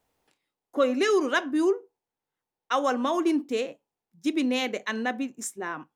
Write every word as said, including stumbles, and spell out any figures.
koye lewru rabbiwul awal mawlinte jibinede annabi islam